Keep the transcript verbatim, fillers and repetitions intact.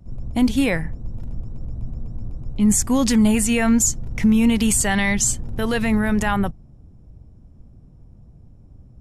and here. In school gymnasiums, community centers, the living room down the